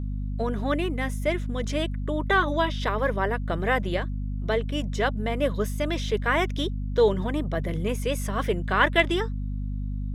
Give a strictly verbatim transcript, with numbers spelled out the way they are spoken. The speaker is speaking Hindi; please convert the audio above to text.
उन्होंने न सिर्फ मुझे एक टूटा हुआ शॉवर वाला कमरा दिया, बल्कि जब मैंने गुस्से में शिकायत की तो उन्होंने बदलने से साफ इनकार कर दिया।